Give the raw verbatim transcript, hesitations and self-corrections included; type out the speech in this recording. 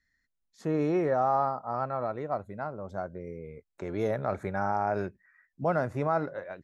Sí, ha, ha ganado la liga al final, o sea que, que bien, al final. Bueno, encima, eh,